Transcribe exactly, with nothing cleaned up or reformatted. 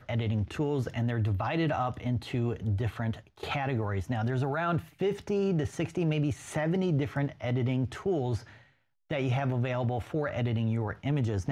editing tools, and they're divided up into different categories. Now, there's around fifty to sixty, maybe seventy different editing tools that you have available for editing your images.